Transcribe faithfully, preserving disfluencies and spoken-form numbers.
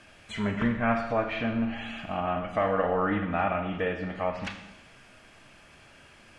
For my Dreamcast collection, um, if I were to order even that on eBay, it's going to cost me